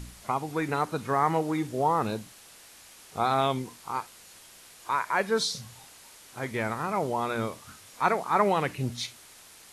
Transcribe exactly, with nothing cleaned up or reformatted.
Probably not the drama we've wanted. Um, I, I, I just, again, I don't want to, I don't, I don't want to continue.